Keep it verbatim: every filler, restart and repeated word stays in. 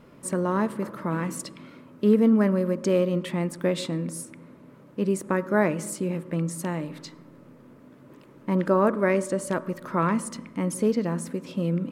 alive with Christ, even when we were dead in transgressions. It is by grace you have been saved. And God raised us up with Christ and seated us with him